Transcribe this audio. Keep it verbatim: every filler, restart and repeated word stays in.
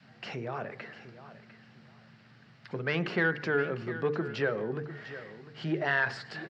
chaotic. Well, the main character of the book of Job, he asked